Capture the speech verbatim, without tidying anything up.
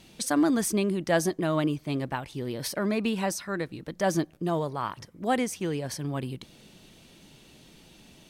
For someone listening who doesn't know anything about Helios, or maybe has heard of you but doesn't know a lot, what is Helios and what do you do?